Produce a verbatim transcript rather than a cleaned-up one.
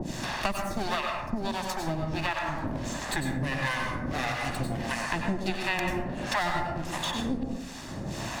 That's too late, too little too late. We got to do it. I think you can try.